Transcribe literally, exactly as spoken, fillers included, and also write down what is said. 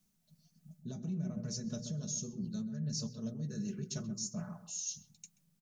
La prima rappresentazione assoluta avvenne sotto la guida di Richard Strauss.